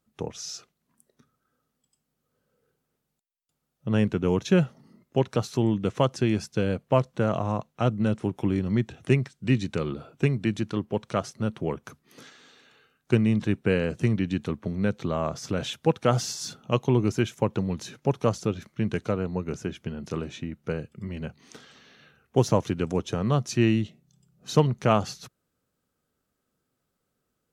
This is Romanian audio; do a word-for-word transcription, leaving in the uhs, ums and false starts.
tors. Înainte de orice, podcastul de față este partea a ad network-ului numit Think Digital, Think Digital Podcast Network. Când intri pe think digital punct net la slash podcast, acolo găsești foarte mulți podcasteri, printre care mă găsești, bineînțeles, și pe mine. Poți să afli de Vocea Nației, Somncast,